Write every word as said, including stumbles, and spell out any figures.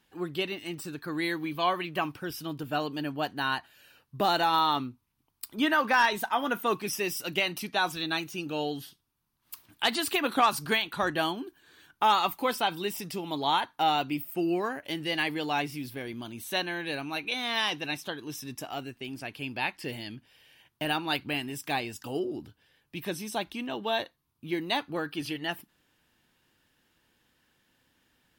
we're getting into the career. We've already done personal development and whatnot. But, um, you know, guys, I want to focus this, again, two thousand nineteen goals. I just came across Grant Cardone. Uh, of course, I've listened to him a lot uh, before, and then I realized he was very money-centered, and I'm like, eh. Then I started listening to other things. I came back to him, and I'm like, man, this guy is gold. Because he's like, you know what? Your network is your net.